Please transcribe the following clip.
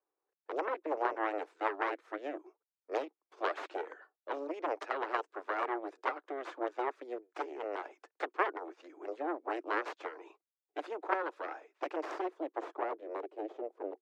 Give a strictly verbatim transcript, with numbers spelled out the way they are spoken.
You might be wondering if they're right for you. Meet PlushCare, a leading telehealth provider with doctors who are there for you day and night to partner with you in your weight loss journey. If you qualify, they can safely prescribe you medication from the